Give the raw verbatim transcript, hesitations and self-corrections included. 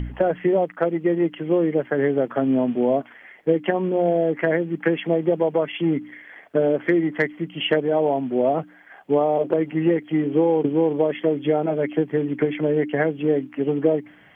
تأثیرات کاریگری که زوی را سر کامیان بوا کم که هزی پیشمرگه باباشی فعلی تکتیکی شریعه بوا و درگیری که زور زور باشه جانا و که هزی پیشمرگه که هر جای روزگار